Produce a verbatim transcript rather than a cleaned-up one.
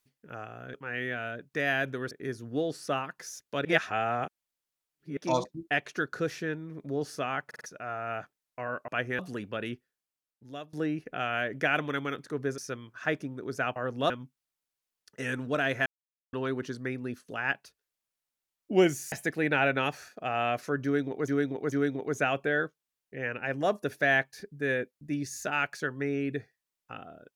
Uh, my, uh, dad, there was his wool socks, but yeah, he Awesome. extra cushion wool socks, uh, are by him lovely, buddy. Lovely, uh, got 'em when I went out to go visit some hiking that was out our and what I had in Illinois, which is mainly flat, was drastically not enough, uh, for doing what was doing what was doing what was out there, and I love the fact that these socks are made, uh